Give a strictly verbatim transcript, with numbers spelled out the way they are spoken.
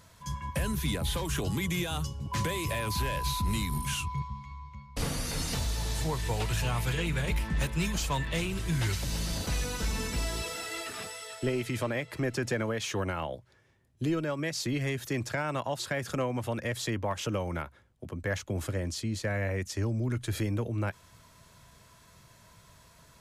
En via social media B R zes Nieuws. Voor Bodegraven Reewijk het nieuws van één uur. Levi van Eck met het N O S-journaal. Lionel Messi heeft in tranen afscheid genomen van F C Barcelona. Op een persconferentie zei hij het heel moeilijk te vinden om naar